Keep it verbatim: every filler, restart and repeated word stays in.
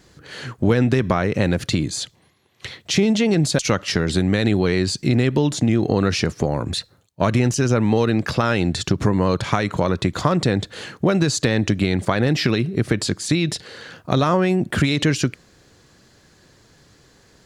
when they buy N F Ts. Changing incentive structures in many ways enables new ownership forms. Audiences are more inclined to promote high-quality content when they stand to gain financially if it succeeds, allowing creators to